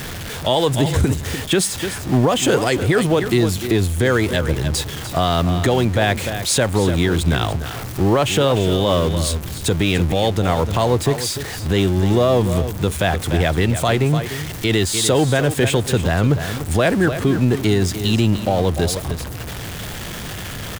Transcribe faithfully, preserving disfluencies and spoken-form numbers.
All of the, just Russia, like, here's what is, is very evident, um, going back several years now. Russia loves to be involved in our politics. They love the fact we have infighting. It is so beneficial to them. Vladimir Putin is eating all of this up.